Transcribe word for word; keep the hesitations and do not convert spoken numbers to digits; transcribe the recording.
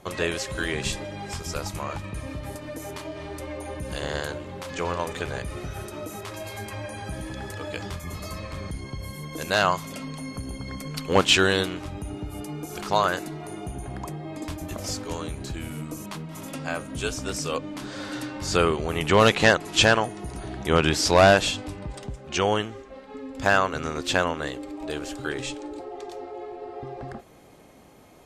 on Davis Creation, since that's mine. And join on Connect. Okay. And now, once you're in the client, it's going to have just this up. So when you join a channel, you want to do slash join pound and then the channel name, Davis Creation.